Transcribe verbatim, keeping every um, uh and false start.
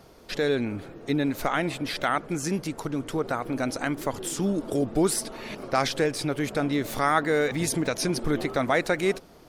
Stellen. In den Vereinigten Staaten sind die Konjunkturdaten ganz einfach zu robust. Da stellt sich natürlich dann die Frage, wie es mit der Zinspolitik dann weitergeht.